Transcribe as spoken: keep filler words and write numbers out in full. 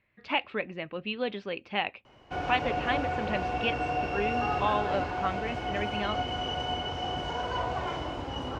Tech, for example, if you legislate tech, by the time it sometimes gets through all of Congress and everything else,